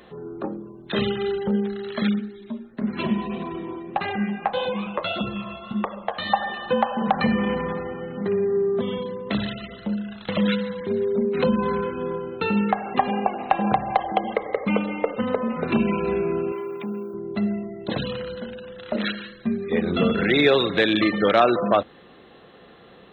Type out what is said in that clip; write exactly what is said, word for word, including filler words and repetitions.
En los ríos del litoral